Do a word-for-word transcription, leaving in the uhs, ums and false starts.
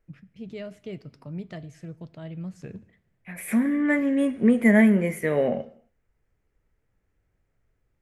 フィギュアスケートとか見たりすることあります？いやそんなに見、見てないんですよ。